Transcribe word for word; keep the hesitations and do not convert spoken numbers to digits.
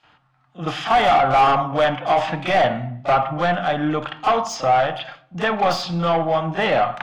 The fire alarm went off again, but when I looked outside, there was no one there.